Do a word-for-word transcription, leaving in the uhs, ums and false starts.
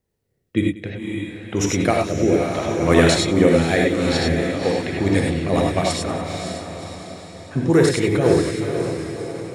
Tyttö, tuskin kahta vuotta, nojasi ujona äitinsä ja otti kuitenkin palan vastaan. Hän pureskeli kauan.